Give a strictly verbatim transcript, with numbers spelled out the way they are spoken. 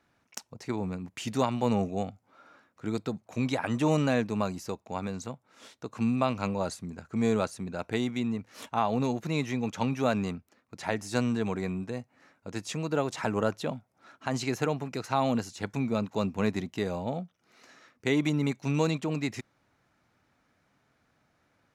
어떻게 보면 비도 한번 오고 그리고 또 공기 안 좋은 날도 막 있었고 하면서 또 금방 간 것 같습니다. 금요일 왔습니다. 베이비님, 아 오늘 오프닝의 주인공 정주환님 잘 드셨는지 모르겠는데 어떻게 친구들하고 잘 놀았죠? 한식의 새로운 품격 상황원에서 제품 교환권 보내드릴게요. 베이비님이 굿모닝 쫑디